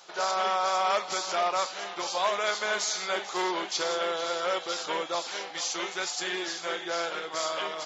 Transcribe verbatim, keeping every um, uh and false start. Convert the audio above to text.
در پسرم دوباره مثل کوچه به خدا میسوزه سینه من.